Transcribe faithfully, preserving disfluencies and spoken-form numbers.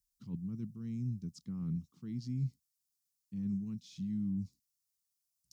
called Mother Brain that's gone crazy and wants you